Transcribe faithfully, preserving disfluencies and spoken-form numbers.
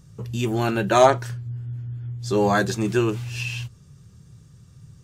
evil in the dark. So I just need to